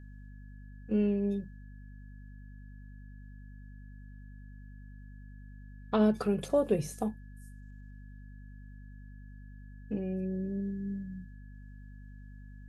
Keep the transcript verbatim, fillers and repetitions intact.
음, 아, 그런 투어도 있어? 음,